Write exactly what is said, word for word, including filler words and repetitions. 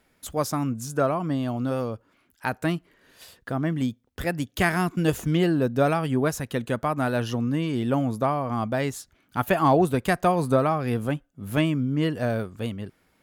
soixante-dix dollars, mais on a atteint quand même les près des quarante-neuf mille dollars U S à quelque part dans la journée et l'once d'or en baisse, en fait en hausse de quatorze dollars et vingt, vingt mille, euh, vingt mille,